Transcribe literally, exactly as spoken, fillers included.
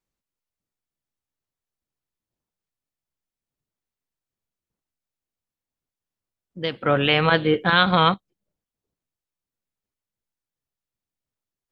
De problemas de, ajá,